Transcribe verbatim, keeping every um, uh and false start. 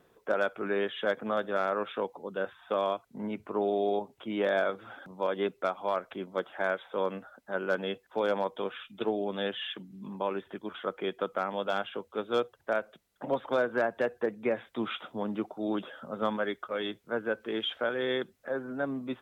települések, nagyvárosok, Odessa, Dnipro, Kijev, vagy éppen Harkiv vagy Herson elleni folyamatos drón és balisztikus rakétatámadások között. Tehát Moszkva ezzel tett egy gesztust, mondjuk úgy, az amerikai vezetés felé. Ez nem biztos,